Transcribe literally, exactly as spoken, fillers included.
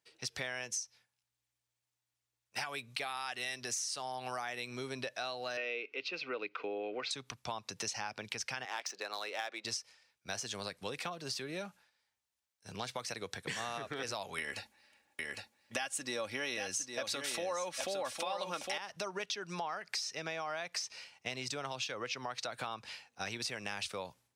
his parents, how he got into songwriting, moving to L A. It's just really cool. We're super pumped that this happened because kind of accidentally, Abby just messaged and was like, will he come out to the studio? And Lunchbox had to go pick him up. It's all weird. Weird. That's the deal. Here he That's is. Episode four oh four. Follow him at the Richard Marx, M A R X, and he's doing a whole show, richard marx dot com. Uh, he was here in Nashville